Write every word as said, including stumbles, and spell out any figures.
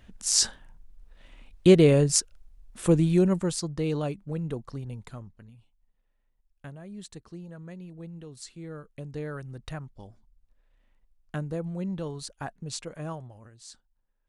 It is for the Universal Daylight Window Cleaning Company. And I used to clean many windows here and there in the temple. And them windows at Mister Elmore's